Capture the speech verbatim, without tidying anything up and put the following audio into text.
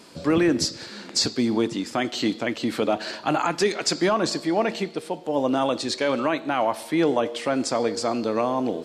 Brilliant to be with you. Thank you. Thank you for that. And I do, to be honest, if you want to keep the football analogies going, right now I feel like Trent Alexander-Arnold.